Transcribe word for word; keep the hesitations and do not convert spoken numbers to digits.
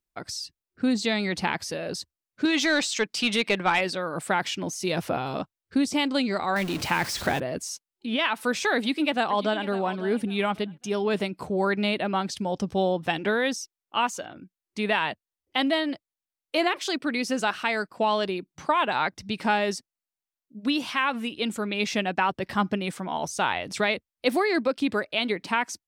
Who's doing your taxes? Who's your strategic advisor or fractional C F O? Who's handling your R and D tax credits? Yeah, for sure. If you can get that all done under one roof and you don't have to deal with and coordinate amongst multiple vendors, awesome. Do that. And then it actually produces a higher quality product because we have the information about the company from all sides, right? If we're your bookkeeper and your tax